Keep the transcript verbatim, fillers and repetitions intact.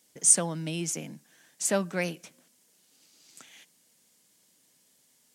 It's so amazing, so great.